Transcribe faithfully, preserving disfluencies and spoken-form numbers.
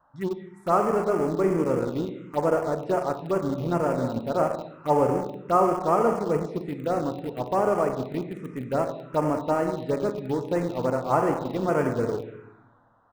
You ಸಾವಿರದ ಒಂಬೈನೂರರಲ್ಲಿ ಅವರ ಅಜ್ಜ ಅಕ್ಬರ್ ನಿಧನರಾದ ನಂತರ ಅವರು ತಾವು ಕಾಳಜಿ ವಹಿಸುತ್ತಿದ್ದ ಮತ್ತು ಅಪಾರವಾಗಿ ಪ್ರೀತಿಸುತ್ತಿದ್ದ ತಮ್ಮ ತಾಯಿ ಜಗತ್ ಗೋಸೈನ್ ಅವರ ಆರೈಕೆಗೆ ಮರಳಿದರು.